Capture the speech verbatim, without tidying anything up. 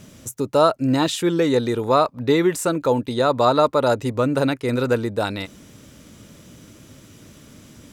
ಪ್ರಸ್ತುತ ನ್ಯಾಶ್ವಿಲ್ಲೆಯಲ್ಲಿರುವ ಡೇವಿಡ್ಸನ್ ಕೌಂಟಿಯ ಬಾಲಾಪರಾಧಿ ಬಂಧನ ಕೇಂದ್ರದಲ್ಲಿದ್ದಾನೆ.